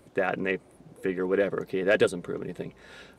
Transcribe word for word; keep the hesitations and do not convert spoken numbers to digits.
that and they figure whatever, okay, that doesn't prove anything.